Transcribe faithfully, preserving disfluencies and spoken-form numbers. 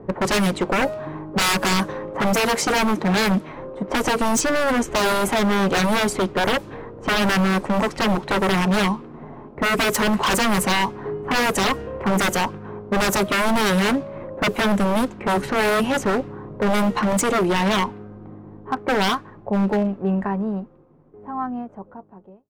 보장해주고 나아가 잠재력 실험을 통한 주체적인 시민으로서의 삶을 영위할 수 있도록 지원함을 궁극적 목적으로 하며 교육의 전 과정에서 사회적, 경제적, 문화적 요인에 의한 불평등 및 교육 소외의 해소 또는 방지를 위하여 학교와 공공, 민간이 상황에 적합하게